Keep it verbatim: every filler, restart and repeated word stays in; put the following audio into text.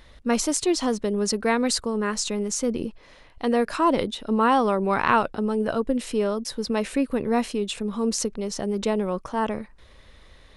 My sister's husband was a grammar school master in the city, and their cottage, a mile or more out among the open fields, was my frequent refuge from homesickness and the general clatter.